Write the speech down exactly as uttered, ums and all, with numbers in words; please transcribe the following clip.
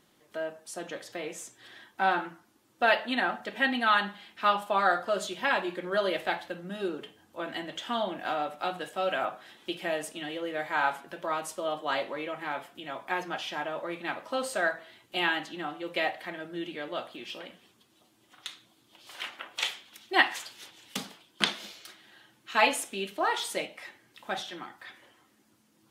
the subject's face. Um, but, you know, depending on how far or close you have, you can really affect the mood and the tone of, of the photo, because, you know, you'll either have the broad spill of light where you don't have, you know, as much shadow, or you can have it closer and, you know, you'll get kind of a moodier look usually. Next, high speed flash sync, question mark.